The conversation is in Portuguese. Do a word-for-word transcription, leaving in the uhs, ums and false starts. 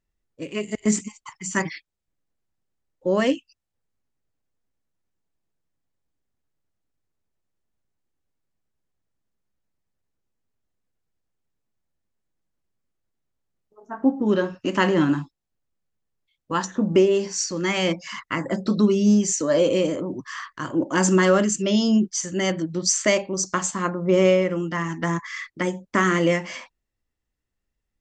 É- é- é- essa- Oi? Essa cultura italiana. Eu acho que o berço, né, a- é tudo isso, é, é, o- a- o- as maiores mentes, né, do- dos séculos passados vieram da, da, da Itália.